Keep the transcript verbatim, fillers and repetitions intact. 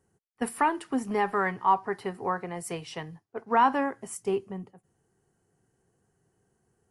The Front was never an operative organization, but rather a statement of